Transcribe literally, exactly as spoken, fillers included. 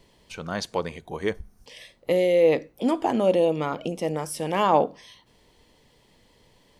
Nacionais podem recorrer? É, no panorama internacional,